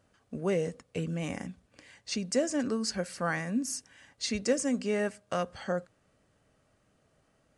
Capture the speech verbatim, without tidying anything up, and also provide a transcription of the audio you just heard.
with a man. She doesn't lose her friends. She doesn't give up her